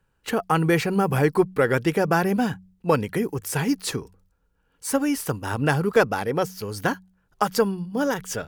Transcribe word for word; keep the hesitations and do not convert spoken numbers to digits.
छ अन्वेषणमा भएको प्रगतिका बारेमा म निकै उत्साहित छु। सबै सम्भावनाहरूका बारेमा सोच्दा अचम्म लाग्छ।